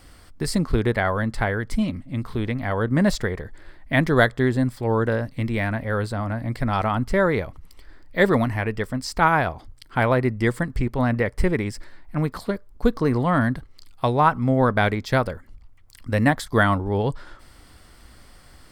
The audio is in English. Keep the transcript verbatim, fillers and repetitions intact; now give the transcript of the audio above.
This included our entire team, including our administrator, and directors in Florida, Indiana, Arizona, and Canada, Ontario. Everyone had a different style, highlighted different people and activities, and we cl- quickly learned a lot more about each other. The next ground rule